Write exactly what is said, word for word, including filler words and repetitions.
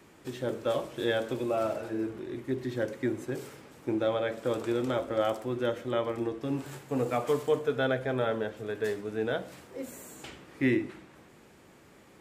T shirt দাও, সে এতগুলা T shirt কিনছে কিন্তু আমার একটাও দিল না। আপনার আপু যে আসলে আবার নতুন কোনো কাপড় পরতে দেয় না কেন আমি আসলে এটাই বুঝি না। কি